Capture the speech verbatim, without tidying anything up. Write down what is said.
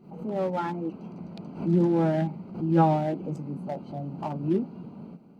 I feel like your yard is a reflection of you.